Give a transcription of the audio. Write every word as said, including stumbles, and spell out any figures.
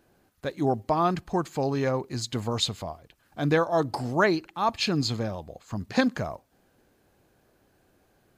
that your bond portfolio is diversified, and there are great options available from PIMCO.